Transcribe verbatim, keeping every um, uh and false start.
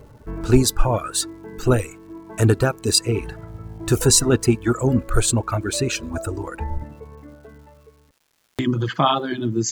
Please pause, play, and adapt this aid to facilitate your own personal conversation with the Lord. In the name of the Father, and of the